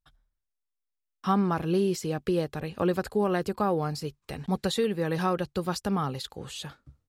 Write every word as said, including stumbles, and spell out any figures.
Hammar, Liisi ja Pietari olivat kuolleet jo kauan sitten, mutta Sylvi oli haudattu vasta maaliskuussa.